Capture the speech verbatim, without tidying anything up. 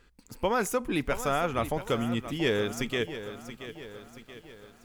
C'est pas mal ça pour les personnages, dans le fond, de Community. Euh, c'est que...